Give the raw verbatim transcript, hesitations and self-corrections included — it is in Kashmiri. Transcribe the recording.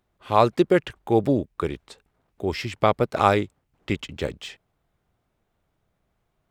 حالتہِ پیٹھ قوبوٗ كرِتھ کوُشِش باپتھ آیہ ٹٕچ جج ۔